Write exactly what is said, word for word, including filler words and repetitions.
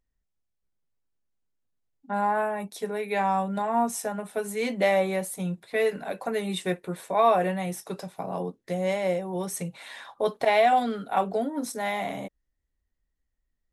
Ah, que legal. Nossa, eu não fazia ideia, assim, porque ah, quando a gente vê por fora, né, escuta falar hotel ou assim, hotel, alguns, né